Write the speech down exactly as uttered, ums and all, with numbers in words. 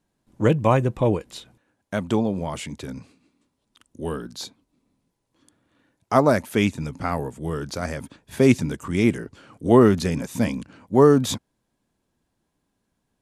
Read by the poets. Abdullah Washington. Words. I lack faith in the power of words. I have faith in the Creator. Words ain't a thing. Words